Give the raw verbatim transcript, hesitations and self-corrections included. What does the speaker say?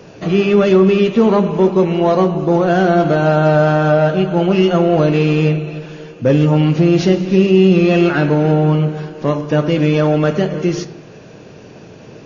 ويميت ربكم ورب آبائكم الأولين بل هم في شك يلعبون فارتقب يوم تأتي